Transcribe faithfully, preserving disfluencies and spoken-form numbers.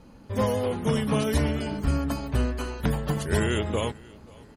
Vui mới